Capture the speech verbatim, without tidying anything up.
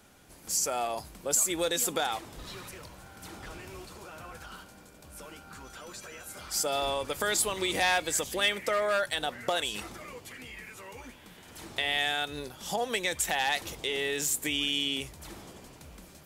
So let's see what it's about. So the first one we have is a flamethrower and a bunny. And homing attack is the